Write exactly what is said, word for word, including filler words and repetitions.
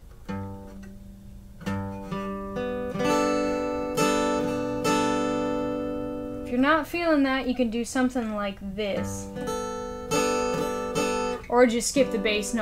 If you're not feeling that, you can do something like this. Or just skip the bass note.